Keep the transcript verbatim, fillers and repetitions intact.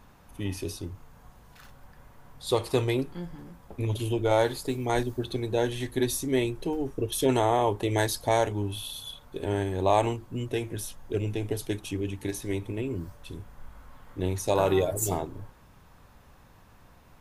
difícil, assim. Só que também, Uhum. em outros lugares, tem mais oportunidade de crescimento profissional, tem mais cargos. É, lá não, não tem, pers- eu não tenho perspectiva de crescimento nenhum, assim, nem Ah, salarial, sim. nada.